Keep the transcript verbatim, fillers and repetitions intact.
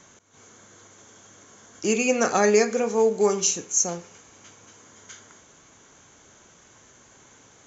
ирина аллегрова угонщица